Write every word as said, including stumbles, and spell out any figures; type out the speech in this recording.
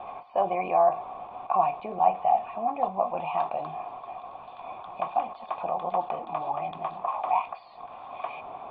So there you are. Oh, I do like that. I wonder what would happen if I just put a little bit more in them cracks.